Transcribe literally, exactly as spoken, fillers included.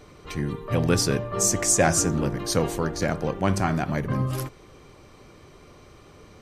to elicit success in living. So, for example, at one time that might have been